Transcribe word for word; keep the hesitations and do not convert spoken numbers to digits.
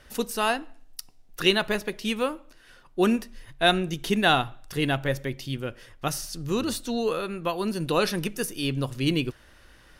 Futsal, Trainerperspektive und ähm, die Kindertrainerperspektive. Was würdest du, ähm, bei uns in Deutschland gibt es eben noch wenige